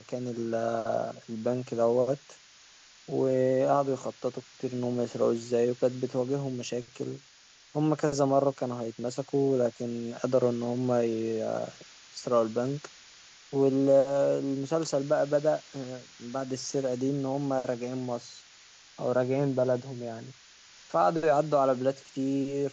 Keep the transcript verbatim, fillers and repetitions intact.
مكان البنك دوت، وقعدوا يخططوا كتير ان هم يسرقوا ازاي، وكانت بتواجههم مشاكل. هم كذا مرة كانوا هيتمسكوا لكن قدروا ان هم يسرقوا البنك. والمسلسل بقى بدأ بعد السرقة دي ان هم راجعين مصر او راجعين بلدهم يعني، فقعدوا يعدوا على بلاد كتير